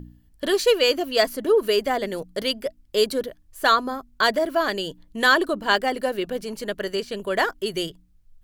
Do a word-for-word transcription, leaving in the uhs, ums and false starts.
ఋషి వేదవ్యాసుడు వేదాలను రిగ్, యజుర్, సామ, అథర్వ అనే నాలుగు భాగాలుగా విభజించిన ప్రదేశం కూడా ఇదే.